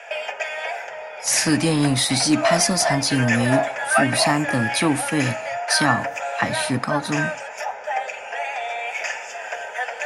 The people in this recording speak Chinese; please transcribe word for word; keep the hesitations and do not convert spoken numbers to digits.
此电影实际拍摄场景为釜山的旧废教海事高中。